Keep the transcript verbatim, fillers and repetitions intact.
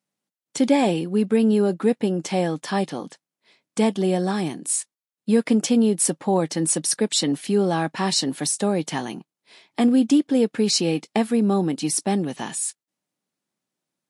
Today, we bring you a gripping tale titled Deadly Alliance. Your continued support and subscription fuel our passion for storytelling, and we deeply appreciate every moment you spend with us.